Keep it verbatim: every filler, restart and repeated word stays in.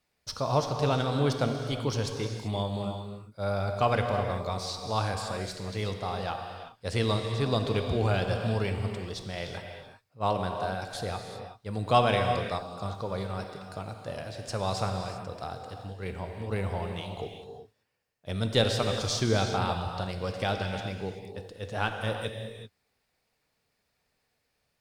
Koska hauska tilanne, mä muistan ikuisesti, kun mä oon mun ö, kaveriporukan kanssa Lahdessa istumassa iltaa ja, ja silloin, silloin tuli puheet, että Mourinho tulisi meille valmentajaksi ja, ja mun kaveri on tota, kans kova United-kannattaja ja sit se vaan sanoi, että, tota, että, että Mourinho, Mourinho on niinku, en mä tiedä sanoiko se syöpää, mutta niinku, että käytännössä niinku, että, että hän, et, et,